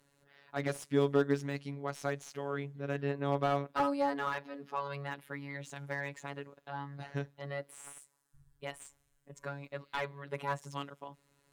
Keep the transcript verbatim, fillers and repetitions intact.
I guess Spielberg was making West Side Story that I didn't know about. Oh yeah, no, I've been following that for years. I'm very excited. Um, and it's yes, it's going. It, I the cast is wonderful.